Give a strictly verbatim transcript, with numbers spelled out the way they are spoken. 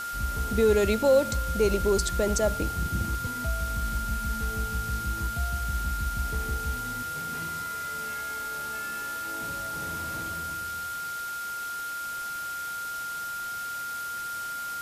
Bureau report, daily post Punjabi.